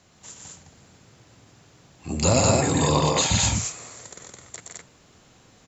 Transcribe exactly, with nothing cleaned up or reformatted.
да, милорд.